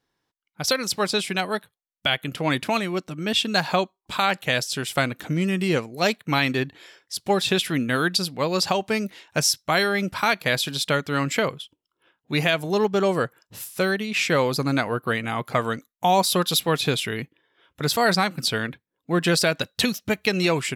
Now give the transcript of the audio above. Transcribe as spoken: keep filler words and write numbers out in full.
I started the Sports History Network back in twenty twenty with the mission to help podcasters find a community of like-minded sports history nerds, as well as helping aspiring podcasters to start their own shows. We have a little bit over thirty shows on the network right now covering all sorts of sports history, but as far as I'm concerned, we're just at the toothpick in the ocean.